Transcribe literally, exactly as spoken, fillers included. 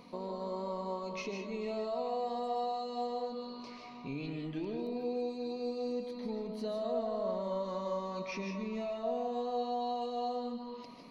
شدیان این دود کوتاه که بیان